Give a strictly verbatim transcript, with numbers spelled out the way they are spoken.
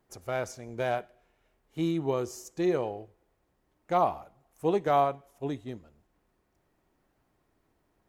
It's a fascinating that he was still God, fully God, fully human.